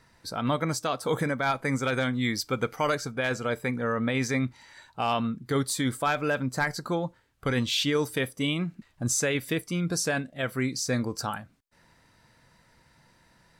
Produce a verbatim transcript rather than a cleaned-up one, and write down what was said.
So I'm not going to start talking about things that I don't use, but the products of theirs that I think they're amazing. Um, go to five eleven Tactical, put in Shield fifteen, and save fifteen percent every single time.